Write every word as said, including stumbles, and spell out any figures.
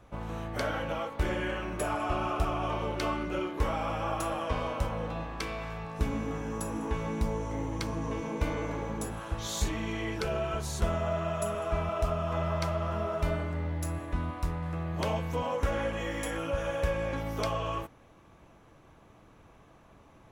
And I've been down on the ground. Ooh, see the sun. Hope for any length of